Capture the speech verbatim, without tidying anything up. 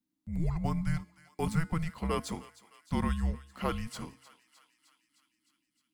मूल मन्दिर अझै पनि खडा छ, तर यो खाली छ।